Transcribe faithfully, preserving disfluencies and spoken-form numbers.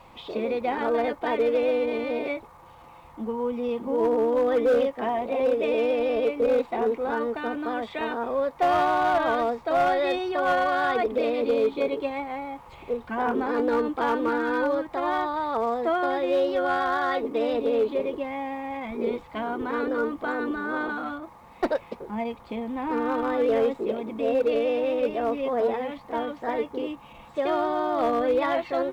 શિરડાવ પરવે ગોલી ગોલી કરે રે સંકલંકમાં શાવતો સ્તોરિયો બેરે શિરગે કામાનમ પામાવતો સ્તોરિયો બેરે શિરગે કામાનમ પામાવ Арчиная сюд берег, я что всякий, все я шон